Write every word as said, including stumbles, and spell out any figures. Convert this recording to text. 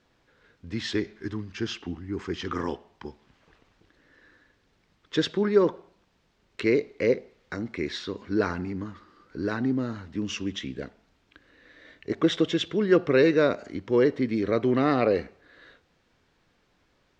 Di sé ed un cespuglio fece groppo. Cespuglio che è anch'esso l'anima, l'anima di un suicida. E questo cespuglio prega i poeti di radunare